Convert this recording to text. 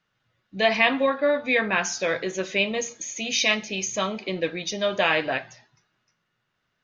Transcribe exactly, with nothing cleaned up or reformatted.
The Hamburger Veermaster is a famous sea shanty sung in the regional dialect.